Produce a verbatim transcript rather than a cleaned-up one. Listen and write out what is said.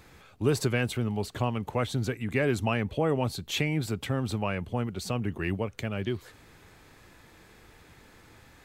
List of answering the most common questions that you get is, my employer wants to change the terms of my employment to some degree. What can I do?